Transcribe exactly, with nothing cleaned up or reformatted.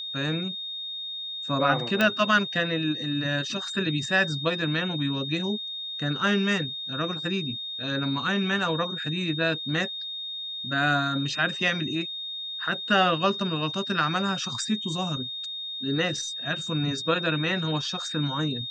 فاهمني؟ فبعد فاهمك كده اه. طبعا كان ال- ال- الشخص اللي بيساعد سبايدر مان وبيواجهه كان ايرون مان الرجل الحديدي. آه لما ايرون مان او الرجل الحديدي ده مات، بقى مش عارف يعمل ايه. حتى غلطة من الغلطات اللي عملها، شخصيته ظهرت للناس، عرفوا ان سبايدر مان هو الشخص المعين.